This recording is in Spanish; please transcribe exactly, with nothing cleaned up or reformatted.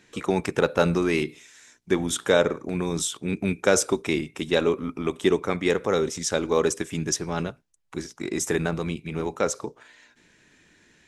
Aquí como que tratando de, de buscar unos, un, un casco que, que ya lo, lo quiero cambiar para ver si salgo ahora este fin de semana, pues estrenando mi, mi nuevo casco.